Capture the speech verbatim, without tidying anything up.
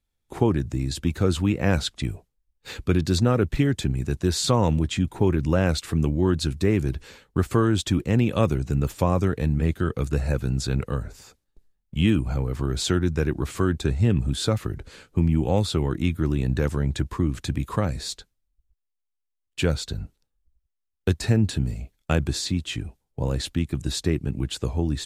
quoted these because we asked you. But it does not appear to me that this psalm which you quoted last from the words of David refers to any other than the Father and Maker of the heavens and earth. You, however, asserted that it referred to him who suffered, whom you also are eagerly endeavoring to prove to be Christ. Justin, attend to me, I beseech you, while I speak of the statement which the Holy